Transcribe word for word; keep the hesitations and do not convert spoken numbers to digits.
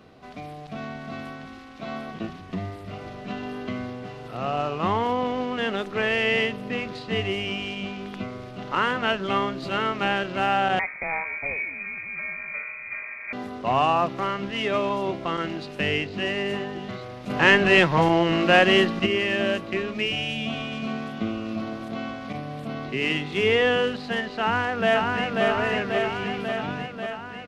Alone in a great big city, I'm as lonesome as I am. Far from the open spaces and the home that is dear to me. 'Tis years since I left the